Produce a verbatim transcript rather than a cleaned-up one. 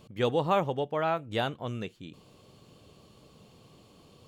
ব্যৱহাৰ হ'ব পৰা জ্ঞান অন্বেষী